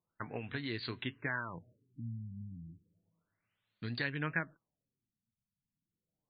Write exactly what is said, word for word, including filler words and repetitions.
กับองค์พระเยซูคริสต์เจ้าสนใจพี่น้องครับ